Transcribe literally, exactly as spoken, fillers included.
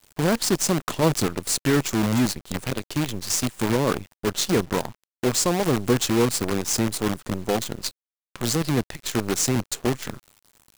Perhaps at some concert of spiritual music you've had occasion to see Ferrari, or Chia Bra, or some other virtuoso in the same sort of convulsions, presenting a picture of the same torture.